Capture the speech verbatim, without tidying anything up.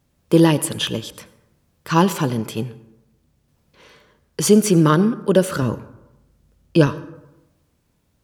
Die Leid sind schlecht. Karl Valentin. Sind Sie Mann oder Frau? Ja.